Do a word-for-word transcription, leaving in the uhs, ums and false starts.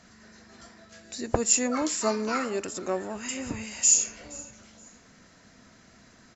ты почему со мной не разговариваешь